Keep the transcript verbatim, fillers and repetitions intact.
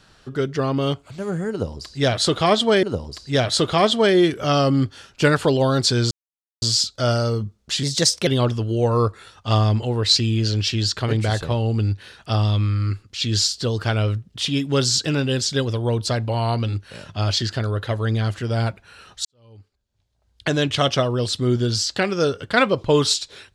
good drama. I've never heard of those. Yeah, so Causeway. Those. Yeah, so Causeway. Um, Jennifer Lawrence is. Uh, she's just getting out of the war um, overseas, and she's coming back home, and um, she's still kind of. She was in an incident with a roadside bomb, and yeah. uh, she's kind of recovering after that. So, and then Cha Cha Real Smooth is kind of the kind of a post